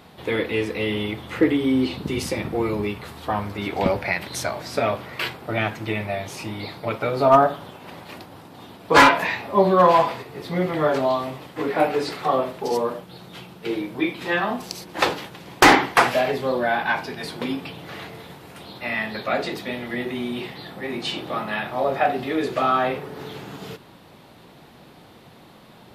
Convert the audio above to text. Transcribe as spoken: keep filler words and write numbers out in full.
there is a pretty decent oil leak from the oil pan itself. So we're gonna have to get in there and see what those are. But overall, it's moving right along. We've had this car for a week now. And that is where we're at after this week. And the budget's been really, really cheap on that. All I've had to do is buy